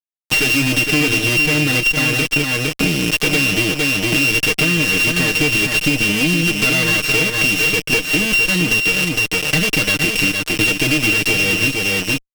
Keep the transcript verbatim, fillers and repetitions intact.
Avec la